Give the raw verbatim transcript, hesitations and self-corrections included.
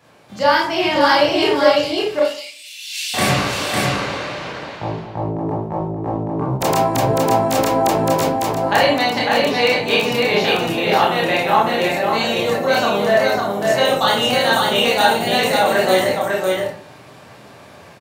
जानते हैं हमारे हर एक मैच हर एक एक स्टेशन के लिए आपने बैकग्राउंड में देख सकते हैं ये जो पूरा समुद्र है समुद्र का जो पानी है ना पानी के कारण से कपड़े धोए कपड़े धोए